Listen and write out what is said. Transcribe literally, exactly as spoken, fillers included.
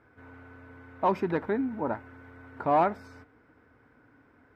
Ausche d'Ekrin, voilà. Cars.